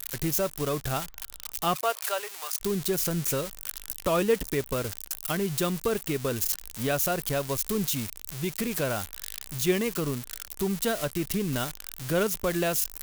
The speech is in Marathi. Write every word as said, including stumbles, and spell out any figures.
साठीचा पुरवठा, आपत्कालीन वस्तूंचे संच, टॉयलेट पेपर आणि जम्पर केबल्स यासारख्या वस्तूंची विक्री करा, जेणेकरून तुमच्या अतिथींना गरज पडल्यास